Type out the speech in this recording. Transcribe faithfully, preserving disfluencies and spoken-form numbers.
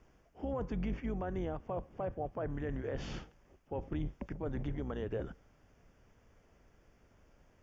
Who want to give you money? Uh, five point five million U S for free. People want to give you money like that.